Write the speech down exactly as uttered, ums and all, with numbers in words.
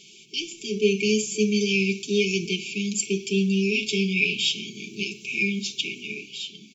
What's the biggest similarity or difference between your generation and your parents' generation?